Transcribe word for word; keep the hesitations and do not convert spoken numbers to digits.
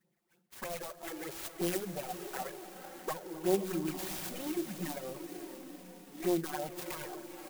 try to understand that. But when you receive Him, you're not attached.